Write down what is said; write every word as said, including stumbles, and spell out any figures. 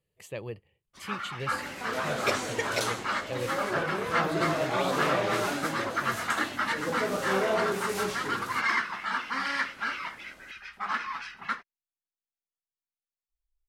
that would teach this concept, that would, that would